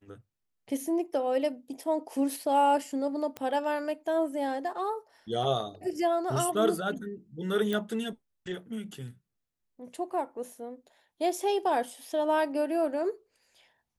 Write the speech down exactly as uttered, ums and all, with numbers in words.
Kesinlikle öyle bir ton kursa şuna buna para vermekten ziyade al Ya yapacağını al kurslar bunu. zaten bunların yaptığını yap yapmıyor ki. Çok haklısın. Ya şey var şu sıralar görüyorum.